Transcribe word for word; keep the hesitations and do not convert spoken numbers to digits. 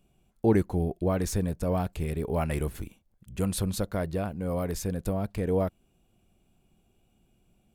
ũrĩkũ warĩ seneta wa kerĩ wa Nairobi? Johnson Sakaja nĩwe warĩ seneta wa kerĩ wa